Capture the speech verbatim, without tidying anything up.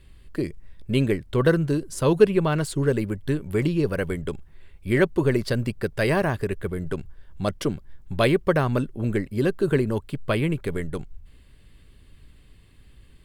க்கு நீங்கள் தொடர்ந்து சௌகரியமான சூழலை விட்டு வெளியே வர வேண்டும், இழப்புகளை சந்திக்கத் தயாராக இருக்க வேண்டும் மற்றும் பயப்படாமல் உங்கள் இலக்குகளை நோக்கிப் பயணிக்க வேண்டும்.